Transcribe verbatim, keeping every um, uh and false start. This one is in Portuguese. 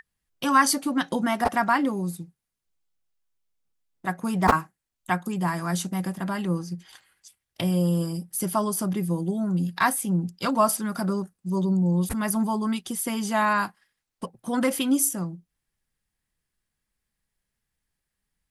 Eu acho que o, me- o mega trabalhoso para cuidar, para cuidar, eu acho mega trabalhoso. É, você falou sobre volume. Assim, eu gosto do meu cabelo volumoso, mas um volume que seja co- com definição.